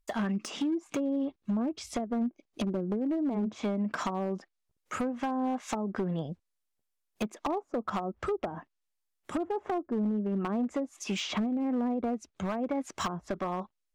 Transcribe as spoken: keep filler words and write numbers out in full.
on Tuesday, March seventh, in the lunar mansion called Purva Falguni. It's also called Puba. Purva Falguni reminds us to shine our light as bright as possible